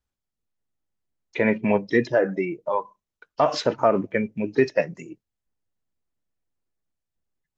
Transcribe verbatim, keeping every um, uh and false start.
كانت مدتها قد ايه؟ اه، اقصر حرب كانت مدتها قد ايه؟